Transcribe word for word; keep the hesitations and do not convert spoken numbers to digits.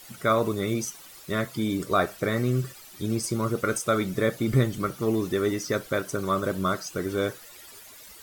alebo neísť, nejaký light training, iný si môže predstaviť drepy, bench, mŕtvolu z deväťdesiat percent one rep max, takže